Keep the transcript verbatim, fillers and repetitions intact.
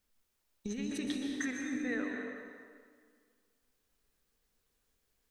Gente, que incrível!